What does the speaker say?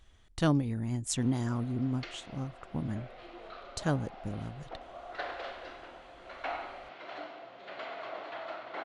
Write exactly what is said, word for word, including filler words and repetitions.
Tell me your answer now, you much-loved woman. Tell it, beloved.